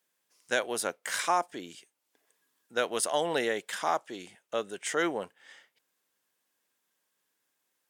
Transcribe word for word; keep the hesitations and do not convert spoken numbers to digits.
that was a copy, that was only a copy of the true one.